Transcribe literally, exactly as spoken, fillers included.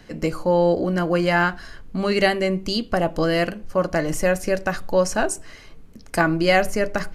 dejó una huella muy grande en ti para poder fortalecer ciertas cosas, cambiar ciertas